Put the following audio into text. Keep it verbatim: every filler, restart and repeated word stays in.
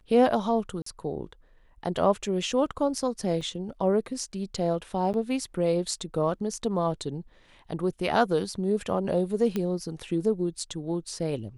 Here a halt was called, and after a short consultation Oricus detailed five of his braves to guard Mister Martin, and with the others moved on over the hills and through the woods towards Salem.